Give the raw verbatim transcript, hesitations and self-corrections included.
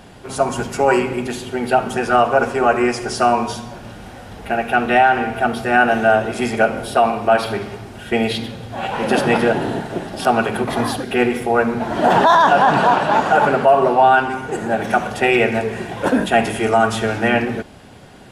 Songs with Troy, he just rings up and says, oh, I've got a few ideas for songs. Kind of come down, and he comes down, and uh, he's usually got the song mostly finished. He just needs a, someone to cook some spaghetti for him, open, open a bottle of wine, and then a cup of tea, and then change a few lines here and there. And